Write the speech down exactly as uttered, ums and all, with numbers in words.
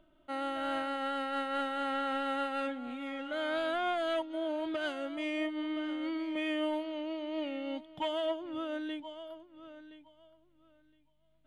إلى أمم من قبلك